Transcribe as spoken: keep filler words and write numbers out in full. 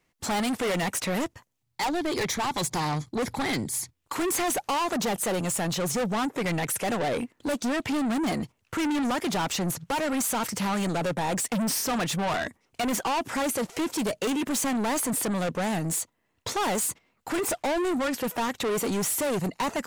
Planning for your next trip? Elevate your travel style with Quince. Quince has all the jet-setting essentials you'll want for your next getaway, like European linen, premium luggage options, buttery soft Italian leather bags, and so much more. And is all priced at fifty to eighty percent less than similar brands. Plus, Quince only works with factories that use safe and ethical